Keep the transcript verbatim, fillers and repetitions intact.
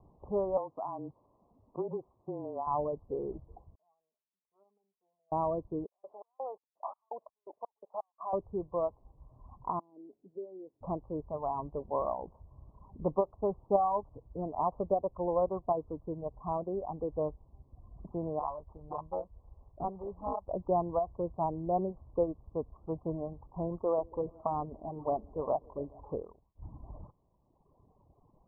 materials on Buddhist genealogy, genealogy, as well as how-to, what we call how-to books on various countries around the world. The books are shelved in alphabetical order by Virginia County under the genealogy number. And we have, again, records on many states that Virginians came directly from and went directly to.